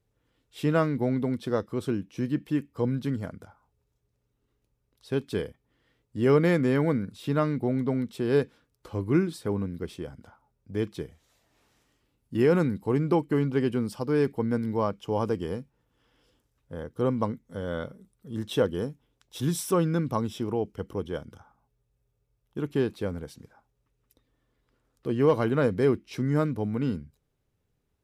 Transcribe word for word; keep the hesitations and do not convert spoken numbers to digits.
신앙 공동체가 그것을 주의 깊이 검증해야 한다. 셋째, 예언의 내용은 신앙 공동체의 덕을 세우는 것이어야 한다. 넷째, 예언은 고린도 교인들에게 준 사도의 권면과 조화되게 에, 그런 방, 에, 일치하게 질서 있는 방식으로 베풀어져야 한다. 이렇게 제안을 했습니다. 또 이와 관련하여 매우 중요한 본문인